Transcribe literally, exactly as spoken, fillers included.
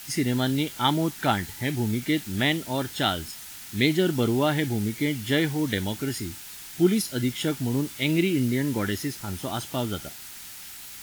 सिनेमांनी Amod can't hey भुमिकेंत man or Charles, major Barua हे भुमिकेंत जय हो democracy, police अधीक्षक म्हणून एंग्री इंडियन गॉडेसेस हांचो आस्पाव जाता.